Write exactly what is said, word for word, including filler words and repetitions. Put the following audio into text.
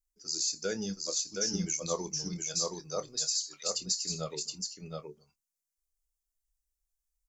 Это заседание, заседание Международного дня солидарности с палестинским народом.